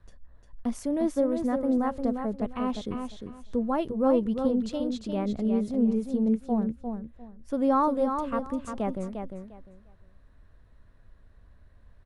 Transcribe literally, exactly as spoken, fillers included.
As soon as, as there was nothing left, left of her but ashes, ashes, the white robe became changed again and resumed his human form. form. So they all lived happily together. together.